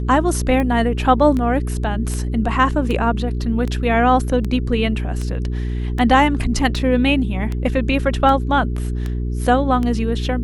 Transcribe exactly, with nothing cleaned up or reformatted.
I will spare neither trouble nor expense in behalf of the object in which we are all so deeply interested, and I am content to remain here, if it be for twelve months, so long as you assure